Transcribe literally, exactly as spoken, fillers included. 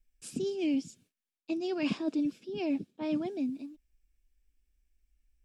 seers, and they were held in fear by women and